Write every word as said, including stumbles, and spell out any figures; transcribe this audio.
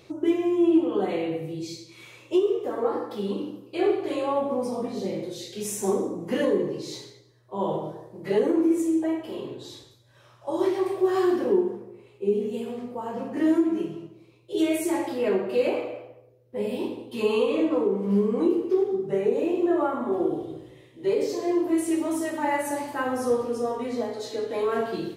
bem leves. Então aqui eu tenho alguns objetos que são grandes, ó, grandes e pequenos. Olha o quadro, ele é um quadro grande. E esse aqui é o quê? Pequeno. Muito bem, meu amor. Deixa eu ver se você vai acertar os outros objetos que eu tenho aqui.